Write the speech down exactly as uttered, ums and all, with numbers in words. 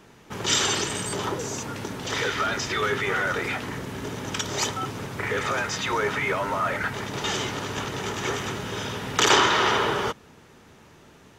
Advanced U A V ready. Advanced U A V online.